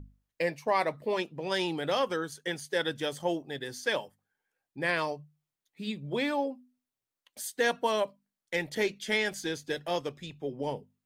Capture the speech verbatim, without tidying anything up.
and try to point blame at others instead of just holding it himself. Now, he will step up and take chances that other people won't.